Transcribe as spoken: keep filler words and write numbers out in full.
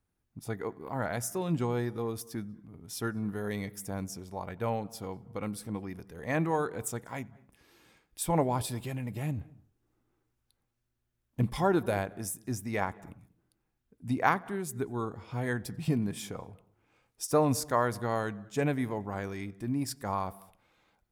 It's like, oh, all right, I still enjoy those to certain varying extents. There's a lot I don't, so but I'm just going to leave it there. Andor, it's like I just want to watch it again and again. And part of that is is the acting. The actors that were hired to be in this show, Stellan Skarsgård, Genevieve O'Reilly, Denise Gough,